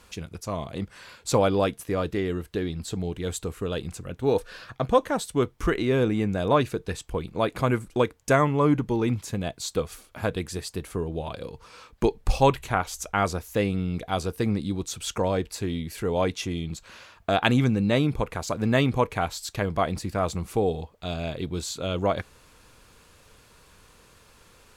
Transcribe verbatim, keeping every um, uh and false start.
at the time, so I liked the idea of doing some audio stuff relating to Red Dwarf. And podcasts were pretty early in their life at this point, like kind of like downloadable internet stuff had existed for a while, but podcasts as a thing, as a thing that you would subscribe to through iTunes, uh, and even the name podcast, like the name podcasts came about in two thousand four. Uh, it was uh, right